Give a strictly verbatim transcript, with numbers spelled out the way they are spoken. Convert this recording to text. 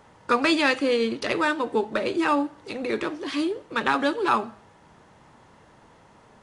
Còn bây giờ thì trải qua một cuộc bể dâu, những điều trông thấy mà đau đớn lòng.